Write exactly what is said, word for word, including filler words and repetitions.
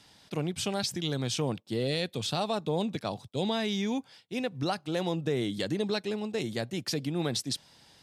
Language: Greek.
τρονύψωνα στη Λεμεσόν. Και το Σάββατο, δεκαοκτώ Μαΐου, είναι Black Lemon Day. Γιατί είναι Black Lemon Day? Γιατί ξεκινούμε στις